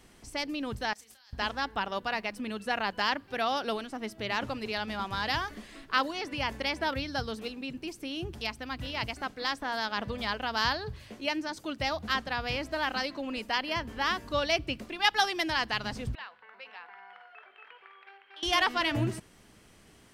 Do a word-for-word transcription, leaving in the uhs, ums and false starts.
set minuts de sis de la tarda, perdó per aquests minuts de retard, però lo bueno se hace esperar, com diria la meva mare. Avui és dia tres d'abril del dos mil vint-i-cinc i estem aquí a aquesta plaça de Gardunya al Raval i ens escolteu a través de la ràdio comunitària de Colèctic. Primer aplaudiment de la tarda, si us plau. Vinga. I ara farem uns